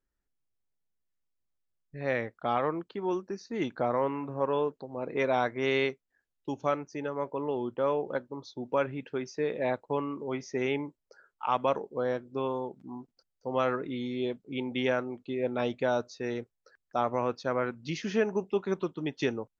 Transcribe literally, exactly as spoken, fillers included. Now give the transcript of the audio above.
হ্যাঁ, কারণ কি বলতেছি, কারণ ধরো তোমার এর আগে তুফান সিনেমা করলো, ওইটাও একদম সুপার হিট হয়েছে। এখন ওই সেম আবার ও একদম উম, তোমার ই ইন্ডিয়ান কি নায়িকা আছে। তারপর হচ্ছে আবার যিশু সেনগুপ্তকে তো তুমি চেনো।